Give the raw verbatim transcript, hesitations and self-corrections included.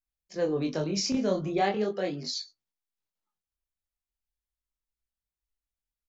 Il·lustrador vitalici del diari El País.